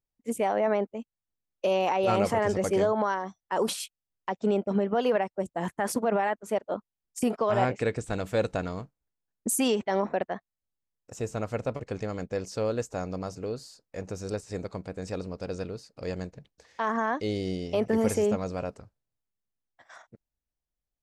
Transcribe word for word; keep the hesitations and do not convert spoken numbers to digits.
Sí, sí, obviamente. Eh, allá Ah, en no, San pues entonces, Andrés ¿para qué? como a, a, ush, a quinientos mil bolívares cuesta. Está súper barato, ¿cierto? Cinco Ah, dólares. creo que está en oferta, ¿no? Sí, está en oferta. Sí, está en oferta porque últimamente el sol está dando más luz, entonces le está haciendo competencia a los motores de luz, obviamente. Ajá. Y, y por Entonces eso está sí. más barato.